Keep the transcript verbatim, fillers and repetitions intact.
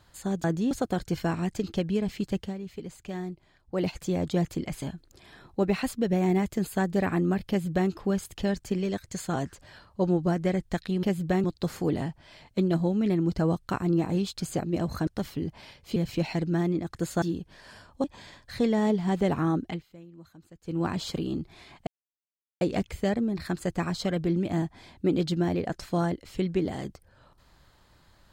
الاقتصادي وسط ارتفاعات كبيرة في تكاليف الإسكان والاحتياجات الأساسية. وبحسب بيانات صادرة عن مركز بنك ويست كيرتل للاقتصاد ومبادرة تقييم مركز بنك الطفولة، إنه من المتوقع أن يعيش تسعمائة وخمسين طفل في في حرمان اقتصادي خلال هذا العام ألفين وخمسة وعشرين، أي أكثر من خمسة عشر بالمئة من إجمالي الأطفال في البلاد.